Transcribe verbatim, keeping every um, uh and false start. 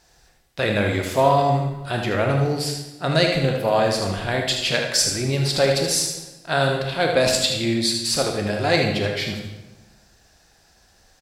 They know your farm and your animals, and they can advise on how to check selenium status and how best to use Solovein L A injection.